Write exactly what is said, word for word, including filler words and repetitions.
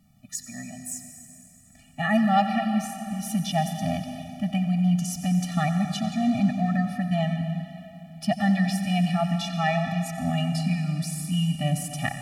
experience. And I love how you, you suggested that they would need to spend time with children in order for them to understand how the child is going to see this text.